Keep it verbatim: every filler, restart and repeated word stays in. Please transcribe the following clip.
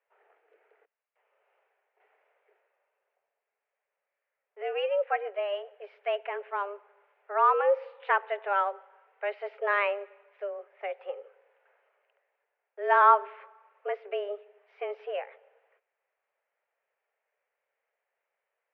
The reading for today is taken from Romans chapter twelve, verses nine to thirteen. Love must be sincere.